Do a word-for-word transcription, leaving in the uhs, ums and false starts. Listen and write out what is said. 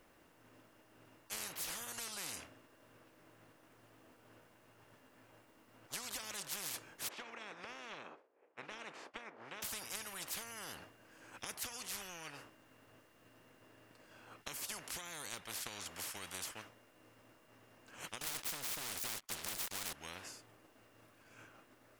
Internally. You gotta just show that love and not expect nothing in return. I told you on a few prior episodes before this one, I'm not too sure exactly which one it was,